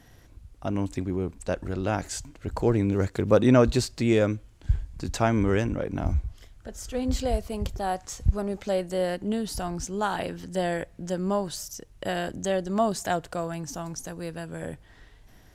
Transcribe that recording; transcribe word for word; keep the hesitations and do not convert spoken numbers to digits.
I don't think we were that relaxed recording the record, but you know, just the um, the time we're in right now. But strangely, I think that when we play the new songs live, they're the most uh, they're the most outgoing songs that we've ever